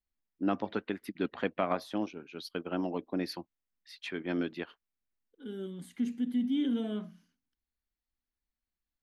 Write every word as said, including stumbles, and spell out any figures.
n'importe quel type de préparation, je, je serais vraiment reconnaissant, si tu veux bien me dire. Euh, ce que je peux te dire, euh,